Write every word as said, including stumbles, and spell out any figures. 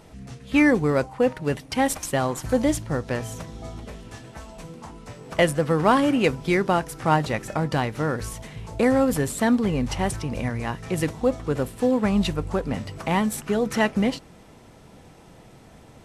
Here we're equipped with test cells for this purpose. As the variety of gearbox projects are diverse, Arrow's assembly and testing area is equipped with a full range of equipment and skilled technicians.